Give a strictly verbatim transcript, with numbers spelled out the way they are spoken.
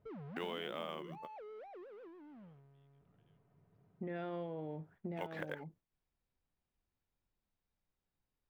Joy, um... No, no. Okay.